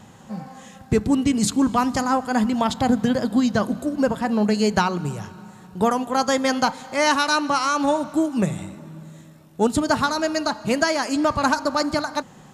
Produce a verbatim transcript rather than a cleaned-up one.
पेपुन दिन स्कूल बान चलाव कना हनी मास्टर दड़ अगुईदा उकू में बखान नोडे गे दाल मिया गरम करा दई मेंदा ए हाराम बा आम हो उकू में उन समय दा हाराम में मेंदा हेंदाया इन मा पढ़ा तो बान चला